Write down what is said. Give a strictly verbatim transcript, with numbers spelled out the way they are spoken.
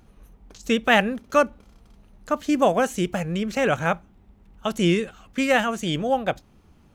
สีแป้นก็ก็พี่บอกว่าสีแป้นนี้ไม่ใช่เหรอครับเอาสีพี่จะเอาสีม่วงกับ